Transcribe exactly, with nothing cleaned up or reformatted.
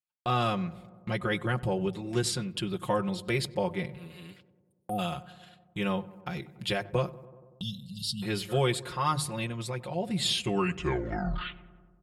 Um, my great grandpa would listen to the Cardinals baseball game. Mm-hmm. Uh, you know, I Jack Buck, his voice constantly, and it was like all these storytellers